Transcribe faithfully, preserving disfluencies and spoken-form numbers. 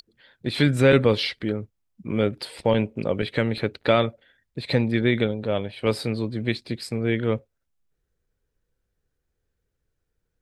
Ich will selber spielen mit Freunden, aber ich kann mich halt gar, ich kenne die Regeln gar nicht. Was sind so die wichtigsten Regeln?